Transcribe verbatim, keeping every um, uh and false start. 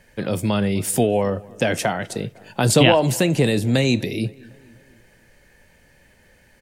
of money for their charity. And so yeah. what I'm thinking is maybe